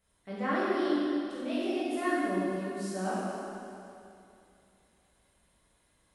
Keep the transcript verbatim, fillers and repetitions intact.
And I mean to make an example of you, sir.